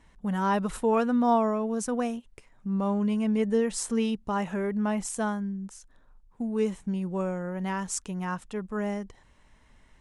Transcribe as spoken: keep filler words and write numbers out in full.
When I before the morrow was awake, moaning amid their sleep, I heard my sons, who with me were, and asking after bread.